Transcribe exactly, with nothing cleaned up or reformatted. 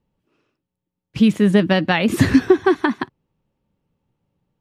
pieces of advice.